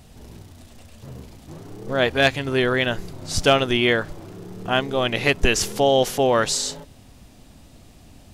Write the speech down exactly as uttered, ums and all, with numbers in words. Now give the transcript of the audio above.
Right, back into the arena. Stun of the year. I'm going to hit this full force.